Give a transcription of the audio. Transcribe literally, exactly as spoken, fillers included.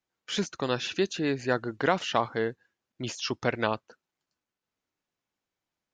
"Wszystko na świecie jest jak gra w szachy, mistrzu Pernat."